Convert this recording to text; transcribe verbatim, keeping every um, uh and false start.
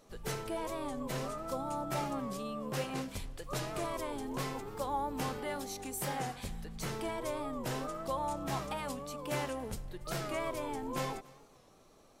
querendo como ninguém, tô te querendo como Deus quiser, tô te querendo como eu te quero, tô te querendo.